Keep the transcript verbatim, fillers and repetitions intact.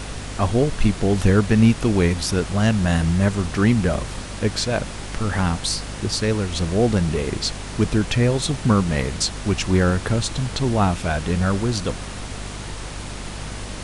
A whole people there beneath the waves that landman never dreamed of, except, perhaps, the sailors of olden days, with their tales of mermaids, which we are accustomed to laugh at in our wisdom.